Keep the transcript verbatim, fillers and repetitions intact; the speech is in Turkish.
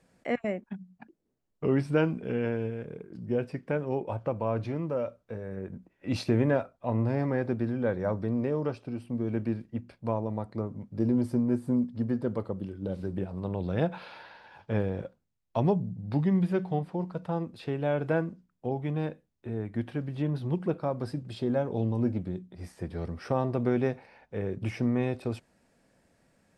Evet. O yüzden e, gerçekten o hatta bağcığın da e, işlevini anlayamayabilirler. Ya beni neye uğraştırıyorsun böyle bir ip bağlamakla, deli misin nesin gibi de bakabilirler de bir yandan olaya. E, Ama bugün bize konfor katan şeylerden o güne e, götürebileceğimiz mutlaka basit bir şeyler olmalı gibi hissediyorum. Şu anda böyle e, düşünmeye